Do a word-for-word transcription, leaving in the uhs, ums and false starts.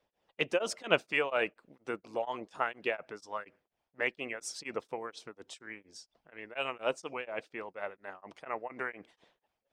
It does kind of feel like the long time gap is like making us see the forest for the trees. I mean, I don't know. That's the way I feel about it now. I'm kind of wondering